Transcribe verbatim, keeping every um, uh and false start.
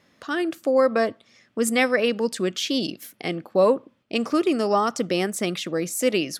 pined for but was never able to achieve, end quote, including the law to ban sanctuary cities,